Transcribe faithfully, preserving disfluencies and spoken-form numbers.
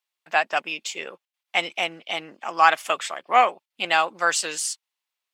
that W two. And, and, and a lot of folks are like, whoa, you know, versus